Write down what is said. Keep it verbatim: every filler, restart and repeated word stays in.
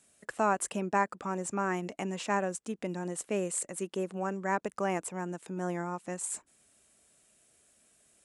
Thoughts came back upon his mind, and the shadows deepened on his face as he gave one rapid glance around the familiar office.